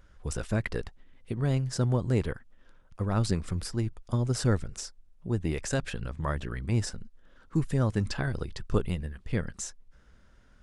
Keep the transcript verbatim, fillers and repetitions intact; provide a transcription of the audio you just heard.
was affected, it rang somewhat later, arousing from sleep all the servants, with the exception of Marjorie Mason, who failed entirely to put in an appearance.